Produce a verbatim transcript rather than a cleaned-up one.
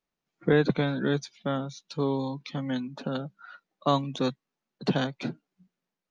Friedkin refused to comment on the attack.